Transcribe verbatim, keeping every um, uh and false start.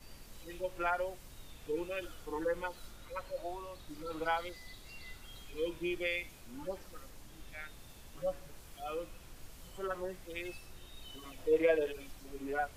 tengo claro que uno de los problemas más agudos y más graves que hoy vive nuestra República, nuestros estados, no solamente es en materia de la inseguridad,